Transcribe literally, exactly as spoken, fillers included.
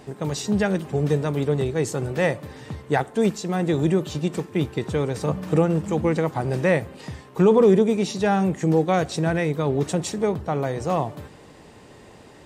그러니까 뭐 신장에도 도움된다 뭐 이런 얘기가 있었는데 약도 있지만 이제 의료기기 쪽도 있겠죠. 그래서 그런 쪽을 제가 봤는데 글로벌 의료기기 시장 규모가 지난해 이거 오천칠백억 달러에서